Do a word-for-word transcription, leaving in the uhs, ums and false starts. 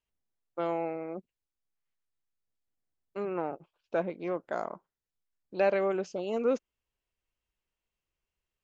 No, no, estás equivocado. La revolución industrial,